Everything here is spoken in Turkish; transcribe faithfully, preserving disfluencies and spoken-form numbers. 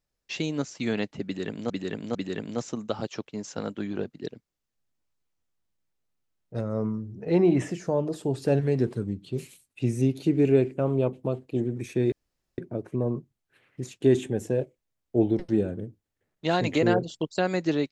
şeyi nasıl yönetebilirim, nasıl bilirim, nasıl bilirim, nasıl daha çok insana duyurabilirim? Em, en iyisi şu anda sosyal medya tabii ki. Fiziki bir reklam yapmak gibi bir şey aklından hiç geçmese olur yani. Yani genelde Çünkü sosyal medya